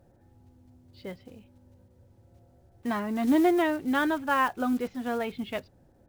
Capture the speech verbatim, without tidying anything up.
Shitty. No, no, no, no, no. None of that long distance relationships.